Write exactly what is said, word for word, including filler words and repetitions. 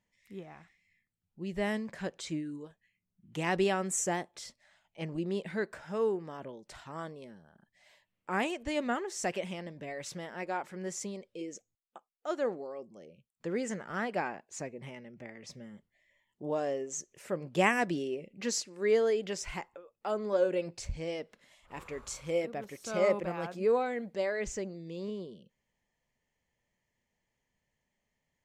Yeah. We then cut to Gabby on set, and we meet her co-model, Tanya. I the amount of secondhand embarrassment I got from this scene is otherworldly. The reason I got secondhand embarrassment was from Gabby just really just ha- unloading tip after tip after so tip. Bad. And I'm like, you are embarrassing me.